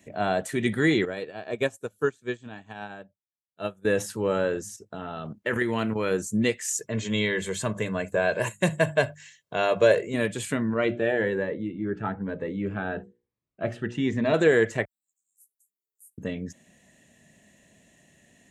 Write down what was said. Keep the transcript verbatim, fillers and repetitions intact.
uh, to a degree, right? I, I guess the first vision I had of this was um, everyone was Knicks engineers or something like that. uh, but, you know, just from right there that you, you were talking about that you had expertise in other tech things.